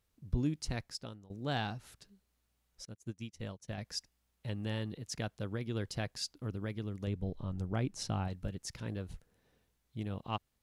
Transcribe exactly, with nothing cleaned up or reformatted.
blue text on the left, so that's the detail text, and then it's got the regular text or the regular label on the right side, but it's kind of, you know, off